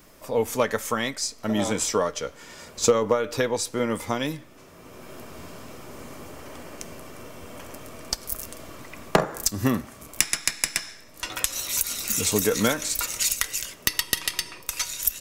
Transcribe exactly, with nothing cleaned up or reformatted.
like a Frank's, I'm uh-huh. using sriracha. So about a tablespoon of honey. Mm-hmm. This will get mixed.